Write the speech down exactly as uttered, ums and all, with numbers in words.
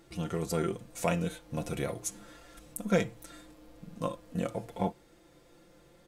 różnego rodzaju fajnych materiałów. Okej, okay. No nie, op, op.